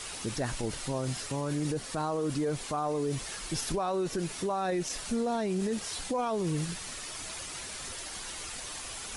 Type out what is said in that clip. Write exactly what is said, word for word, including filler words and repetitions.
The dappled fawns fawning, the fallow deer following, the swallows and flies flying and swallowing.